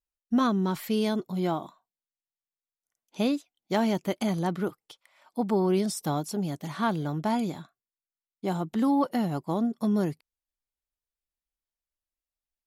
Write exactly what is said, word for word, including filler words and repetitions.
Mammafen och jag. Hej, jag heter Ella Brook och bor i en stad som heter Hallonberga. Jag har blå ögon och mörk.